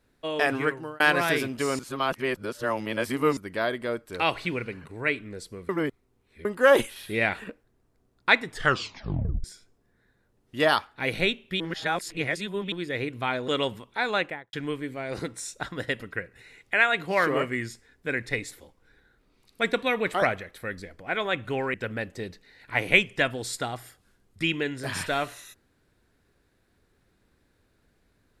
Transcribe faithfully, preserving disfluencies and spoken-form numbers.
Oh, and Rick Moranis right. isn't doing so much this ceremony. He was the guy to go to. Oh, he would have been great in this movie. He would have been great. Yeah. I detest Yeah. I hate being shouts. He has movies. I hate violent. Little. I like action movie violence. I'm a hypocrite. And I like horror sure. movies that are tasteful. Like the Blair Witch Project, for example. I don't like gory, demented. I hate devil stuff, demons and stuff.